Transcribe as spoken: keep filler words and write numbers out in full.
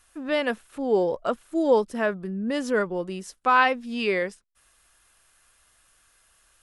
I've been a fool, a fool to have been miserable these five years.